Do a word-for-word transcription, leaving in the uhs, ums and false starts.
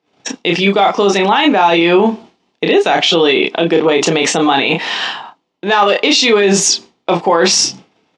if you got closing line value, it is actually a good way to make some money. Now, the issue is, of course,